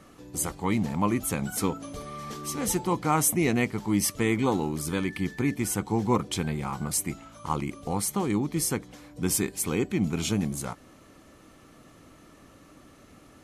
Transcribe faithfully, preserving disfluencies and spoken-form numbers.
za koji nema licencu. Sve se to kasnije nekako ispeglalo uz veliki pritisak ogorčene javnosti, ali ostao je utisak da se slepim držanjem za